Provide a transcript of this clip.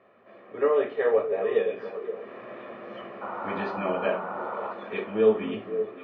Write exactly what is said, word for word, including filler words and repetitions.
We don't really care what that is. We just know that it will be.